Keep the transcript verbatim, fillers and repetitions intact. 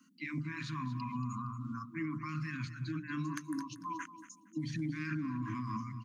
che hanno preso la prima parte della stagione l'anno scorso, quest'inverno